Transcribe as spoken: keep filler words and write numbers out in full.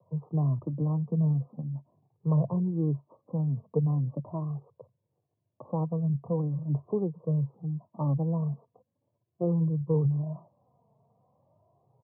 is like a blank ocean. My unused strength demands a task. Travel and toil and full exertion are the last. Only Bonar.